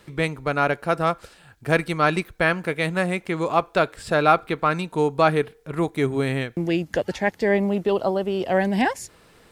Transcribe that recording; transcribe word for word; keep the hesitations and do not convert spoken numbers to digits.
Bank بنا رکھا تھا۔ گھر کی مالک پیم کا کہنا ہے کہ وہ اب تک سیلاب کے پانی کو باہر روکے ہوئے ہیں۔ We got the tractor and we built a levee around the house.